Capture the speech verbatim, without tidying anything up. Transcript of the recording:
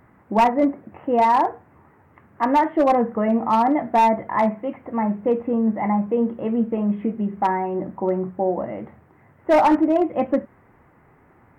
wasn't clear. I'm not sure what was going on, but I fixed my settings and I think everything should be fine going forward. So on today's episode,